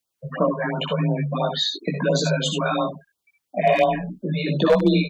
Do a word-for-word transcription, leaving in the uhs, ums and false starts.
a program, twenty-nine bucks. It does that as well. And the Adobe